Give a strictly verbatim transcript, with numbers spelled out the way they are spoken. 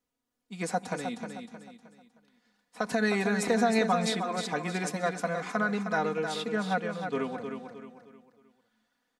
이게 사탄의 일입니다. 사탄의 일은 세상의 방식으로 자기들이 생각하는 하나님 나라를 실현하려는 노력으로